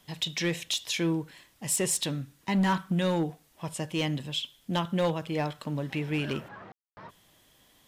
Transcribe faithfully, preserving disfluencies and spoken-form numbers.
have to drift through a system and not know what's at the end of it, not know what the outcome will be really.